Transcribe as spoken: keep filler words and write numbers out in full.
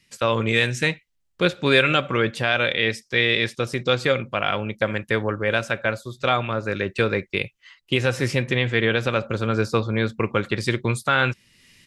estadounidense, pues pudieron aprovechar este, esta situación para únicamente volver a sacar sus traumas del hecho de que quizás se sienten inferiores a las personas de Estados Unidos por cualquier circunstancia